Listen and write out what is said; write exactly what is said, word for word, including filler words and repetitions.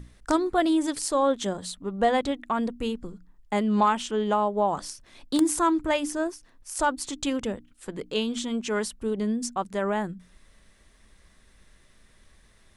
Companies of soldiers were billeted on the people, and martial law was, in some places, substituted for the ancient jurisprudence of the realm.